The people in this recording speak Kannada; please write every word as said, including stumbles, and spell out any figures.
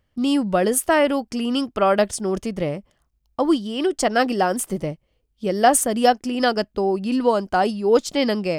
ನೀವ್ ಬಳಸ್ತಾ ಇರೋ ಕ್ಲೀನಿಂಗ್ ಪ್ರಾಡಕ್ಟ್ಸ್ ನೋಡ್ತಿದ್ರೆ ಅವು ಏನೂ ಚೆನ್ನಾಗಿಲ್ಲ ಅನ್ಸ್ತಿದೆ. ಎಲ್ಲ ಸರ್ಯಾಗ್ ಕ್ಲೀನ್ ಆಗತ್ತೋ ಇಲ್ವೋ ಅಂತ ಯೋಚ್ನೆ ನಂಗೆ.